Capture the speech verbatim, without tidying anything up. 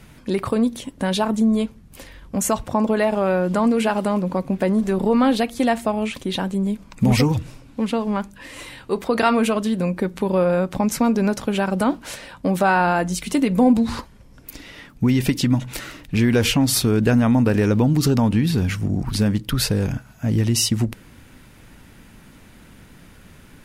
Les chroniques d'un jardinier. On sort prendre l'air dans nos jardins, donc en compagnie de Romain Jacquier-Laforge, qui est jardinier. Bonjour. Bonjour Romain. Au programme aujourd'hui, donc pour euh, prendre soin de notre jardin, on va discuter des bambous. Oui, effectivement. J'ai eu la chance euh, dernièrement d'aller à la bambouserie d'Anduze. Je vous, vous invite tous à, à y aller si vous